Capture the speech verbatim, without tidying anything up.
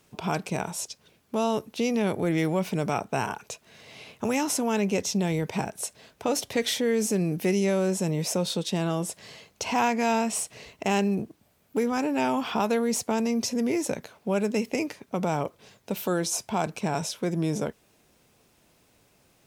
podcast. Well, Gina would be woofing about that. And we also want to get to know your pets. Post pictures and videos on your social channels. Tag us. And we want to know how they're responding to the music. What do they think about the first podcast with music?